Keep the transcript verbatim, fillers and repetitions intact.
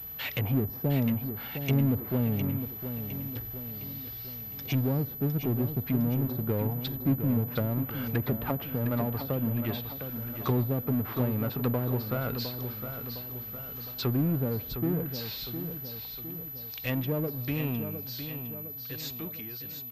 And he ascends in the flame. He was physical just a few moments ago, speaking with them. They could touch him, and all of a sudden he just goes up in the flame. That's what the Bible says. So these are spirits, angelic beings. It's spooky, isn't it?